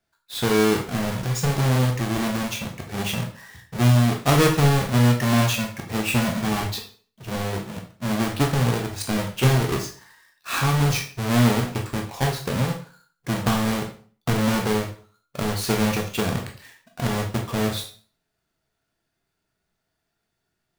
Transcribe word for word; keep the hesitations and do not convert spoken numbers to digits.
So uh, that's something we need to really mention to patient. The other thing we need to mention to patient that you know you're given the standard gel is how much more it will cost them to buy another uh, syringe of gel uh, because